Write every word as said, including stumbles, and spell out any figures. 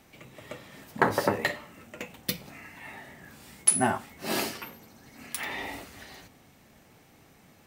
Let's see. Now,